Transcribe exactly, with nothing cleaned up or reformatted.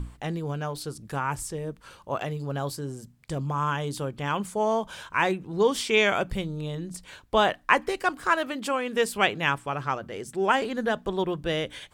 anyone else's gossip or anyone else's demise or downfall. I will share opinions, but I think I'm kind of enjoying this right now for the holidays. Lighten it up a little bit